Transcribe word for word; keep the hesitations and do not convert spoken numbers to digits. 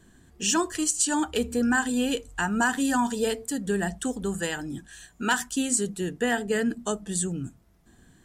Jean-Christian était marié à Marie-Henriette de La Tour d'Auvergne, marquise de Bergen op Zoom.